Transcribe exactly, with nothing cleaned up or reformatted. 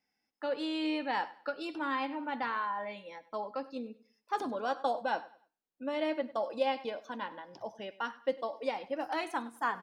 เก้าอี้แบบเก้าอี้ไม้ธรรมดาอะไรอย่างเงี้ยโต๊ะก็กินถ้าสมมติว่าโต๊ะแบบไม่ได้เป็นโต๊ะแยกเยอะขนาดนั้นโอเคปะเป็นโต๊ะใหญ่ที่แบบเอ้ยสังสรรค์